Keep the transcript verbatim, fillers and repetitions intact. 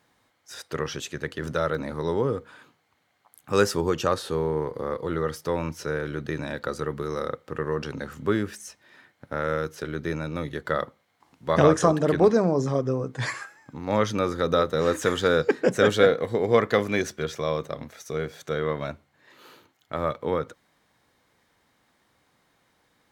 трошечки такий вдарений головою. Але свого часу Олівер Стоун – це людина, яка зробила «Природжених вбивць», це людина, ну, яка багато... Олександр, таки... будемо згадувати? Можна згадати, але це вже, це вже горка вниз пішла отам, в той, в той момент. От.